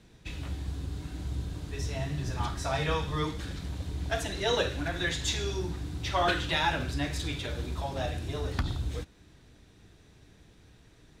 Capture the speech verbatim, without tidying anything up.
This end is an oxidal group. That's an ylid. Whenever there's two charged atoms next to each other, we call that an ylid.